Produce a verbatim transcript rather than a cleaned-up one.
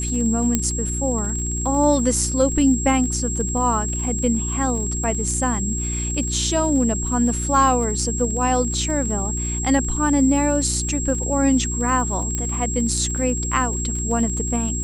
few moments before, all the sloping banks of the bog had been held by the sun. It shone upon the flowers of the wild chervil and upon a narrow strip of orange gravel that had been scraped out of one of the banks.